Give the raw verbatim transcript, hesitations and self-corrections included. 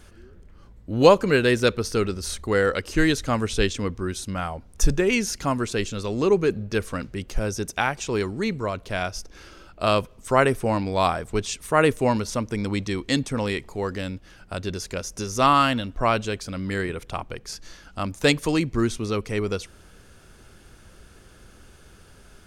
Welcome to today's episode of The Square, a curious conversation with Bruce Mau. Today's conversation is a little bit different because it's actually a rebroadcast of Friday Forum Live, which Friday Forum is something that we do internally at Corgan uh, to discuss design and projects and a myriad of topics. Um, thankfully, Bruce was okay with us